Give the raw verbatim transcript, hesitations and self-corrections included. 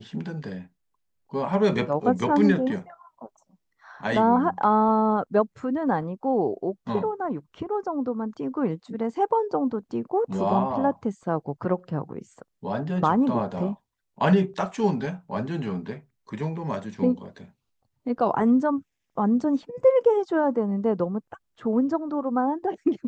힘든데. 그 하루에 몇, 어, 몇 너같이 하는 게 분이나 뛰어? 힘든 거지. 나, 하- 아이고, 아, 몇 분은 아니고 어, 오 킬로미터나 육 킬로미터 정도만 뛰고 일주일에 세 번 정도 뛰고 두 번 와, 필라테스 하고 그렇게 하고 있어. 완전 많이 못해. 적당하다. 아니, 딱 좋은데? 완전 좋은데? 그 정도면 아주 좋은 것 같아. 그러니까 완전 완전 힘들게 해줘야 되는데 너무 딱 좋은 정도로만 한다는 게